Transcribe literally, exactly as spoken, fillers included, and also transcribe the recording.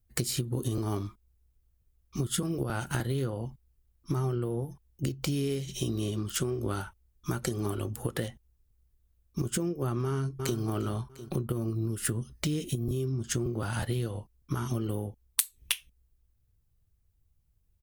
kicibo i ngom. Mucungwa aryo ma olu gitye i nge mucungwa ma kingolo bute. Mucungwa ma kingolo odong nucu tye i nyim mucungwa aryo ma olu.